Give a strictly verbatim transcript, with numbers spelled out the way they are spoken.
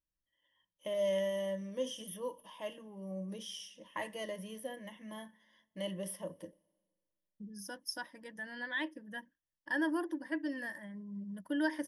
آآ مش ذوق حلو ومش حاجة لذيذة إن إحنا نلبسها وكده. بالظبط، صح جدا، انا معاكي في ده. انا برضو بحب ان ان كل واحد